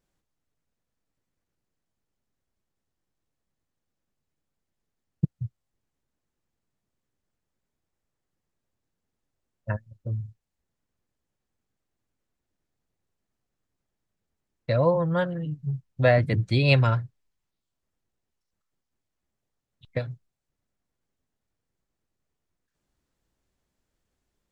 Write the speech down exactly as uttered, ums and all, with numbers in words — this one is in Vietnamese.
À, ừ. Kiểu nó về trình chỉ em hả? Kiểu,